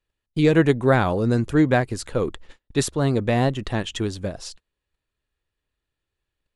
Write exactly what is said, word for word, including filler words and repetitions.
He uttered a growl and then threw back his coat, displaying a badge attached to his vest.